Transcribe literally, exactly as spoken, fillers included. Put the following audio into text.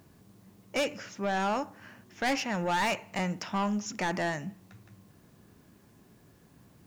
Acwell, Fresh and White and Tong's Garden